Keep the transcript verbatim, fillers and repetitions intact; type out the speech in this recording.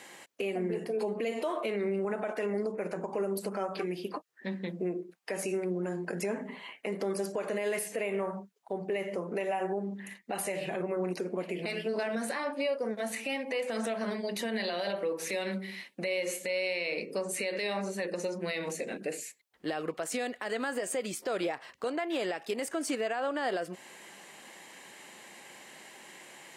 en completo en ninguna parte del mundo, pero tampoco lo hemos tocado aquí en México, uh-huh. casi ninguna canción. Entonces, poder tener el estreno completo del álbum va a ser algo muy bonito que compartir. En un lugar más amplio, con más gente. Estamos trabajando mucho en el lado de la producción de este concierto y vamos a hacer cosas muy emocionantes. La agrupación, además de hacer historia, con Daniela, quien es considerada una de las